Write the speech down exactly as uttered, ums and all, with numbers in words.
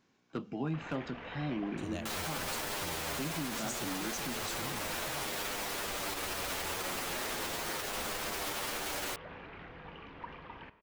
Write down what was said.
The boy felt a pang in his heart, thinking about the merchant as well.